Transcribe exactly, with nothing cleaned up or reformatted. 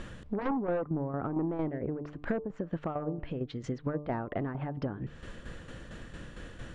One word more on the manner in which the purpose of the following pages is worked out, and I have done.